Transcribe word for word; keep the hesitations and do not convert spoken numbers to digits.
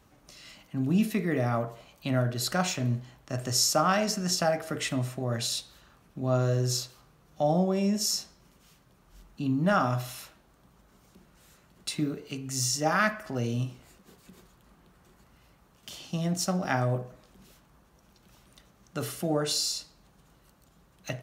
And we figured out in our discussion that the size of the static frictional force was always enough to exactly cancel out the force